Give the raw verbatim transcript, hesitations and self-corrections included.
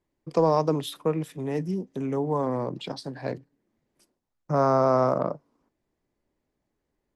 طبعا عدم الاستقرار اللي في النادي اللي هو مش أحسن حاجة. آه